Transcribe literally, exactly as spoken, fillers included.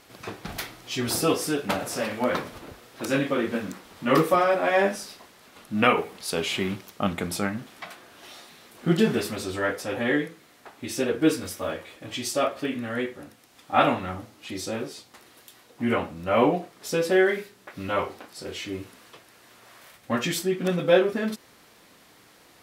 she was still sitting that same way. Has anybody been notified, I asked. No, says she, unconcerned. Who did this, Missus Wright, said Harry. He said it businesslike, and she stopped pleating her apron. I don't know, she says. You don't know, says Harry. No, says she. Weren't you sleeping in the bed with him?